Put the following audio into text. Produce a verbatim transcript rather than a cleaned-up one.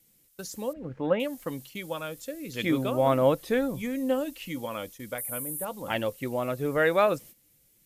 this morning with Liam from Q one oh two. He's a Q one oh two. You know Q one oh two back home in Dublin. I know Q one oh two very well.